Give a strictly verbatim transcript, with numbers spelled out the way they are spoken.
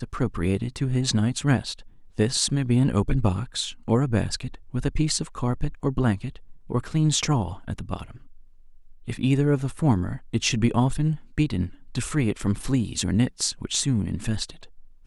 appropriated to his night's rest. This may be an open box or a basket with a piece of carpet or blanket or clean straw at the bottom. If either of the former, it should be often beaten to free it from fleas or nits which soon infest it.